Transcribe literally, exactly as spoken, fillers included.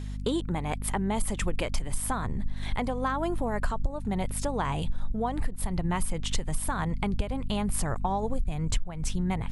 eight minutes a message would get to the sun, and allowing for a couple of minutes delay, one could send a message to the sun and get an answer all within twenty minutes.